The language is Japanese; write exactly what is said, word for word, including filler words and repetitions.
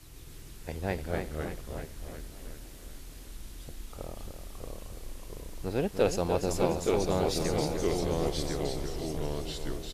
はいはいはいはいはい。そっか。それやったらさ、またさ、相談してよ。相談してよ。相談してよ。